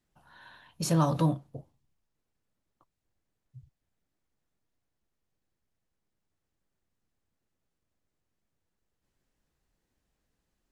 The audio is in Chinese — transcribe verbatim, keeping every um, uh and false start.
一些劳动。